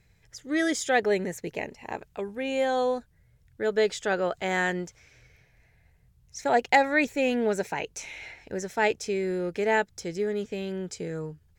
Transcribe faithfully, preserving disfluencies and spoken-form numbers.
I was really struggling this weekend. Have a real, real big struggle. And I just felt like everything was a fight. It was a fight to get up, to do anything, to